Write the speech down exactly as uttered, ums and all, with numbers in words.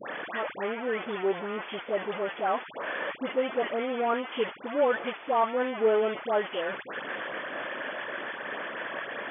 how angry he will be, she said to herself, to think that anyone should thwart his sovereign will and pleasure.